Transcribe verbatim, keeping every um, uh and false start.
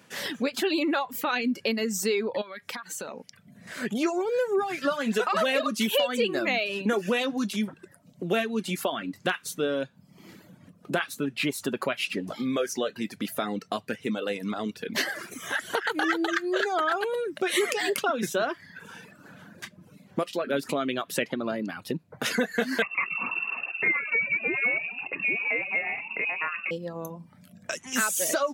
Which will you not find in a zoo or a castle? You're on the right lines of oh, where would you find them? Me. No, where would you where would you find? That's the that's the gist of the question. Most likely to be found up a Himalayan mountain. No, but you're getting closer. Much like those climbing up said Himalayan mountain. Your it's so